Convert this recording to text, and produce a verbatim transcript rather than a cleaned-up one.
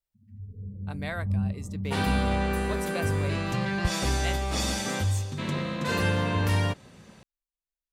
America is debating what's the best way to end